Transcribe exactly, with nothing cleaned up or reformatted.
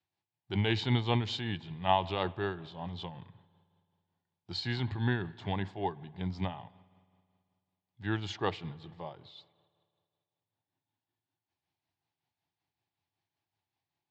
The nation is under siege, and now Jack Barry is on his own. The season premiere of twenty-four begins now. Viewer discretion is advised.